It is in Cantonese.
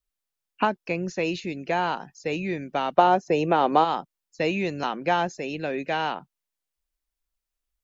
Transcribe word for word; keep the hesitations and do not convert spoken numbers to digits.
黑警死全家，死完爸爸死媽媽，死完男家死女家